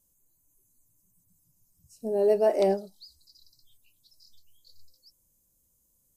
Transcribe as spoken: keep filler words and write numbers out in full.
של הלב הער.